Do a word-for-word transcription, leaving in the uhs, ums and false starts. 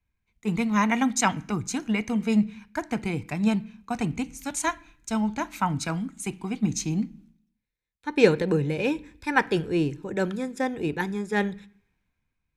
Tỉnh Thanh Hóa đã long trọng tổ chức lễ tôn vinh các tập thể cá nhân có thành tích xuất sắc trong công tác phòng chống dịch cô vít mười chín. Phát biểu tại buổi lễ, thay mặt Tỉnh ủy, Hội đồng Nhân dân, Ủy ban Nhân dân,